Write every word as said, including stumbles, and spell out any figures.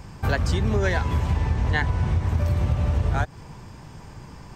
là chín mươi ạ nha. Đấy.